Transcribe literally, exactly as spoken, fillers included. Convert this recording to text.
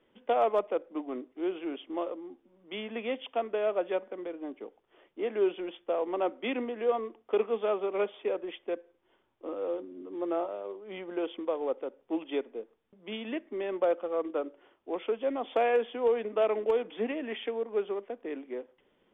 taap atat bugün özübüz biýlik hiç kandayaga jardam bergen jok. El özübüz taap mana bir milyon Kırgız azır Rossiýada işlep mına üy bilösün bagyp atat bul jerde. Biýlik men baykagandan oşo jana saýasy oýundaryň goýup zirelişi görgözüp atat elge.